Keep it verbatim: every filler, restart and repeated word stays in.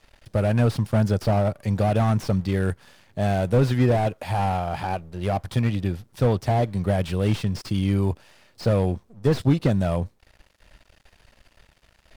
But I know some friends that saw and got on some deer. Uh, those of you that ha- had the opportunity to fill a tag, congratulations to you. So this weekend, though,